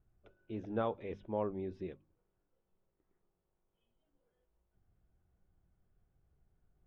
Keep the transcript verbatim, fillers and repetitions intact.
is now a small museum.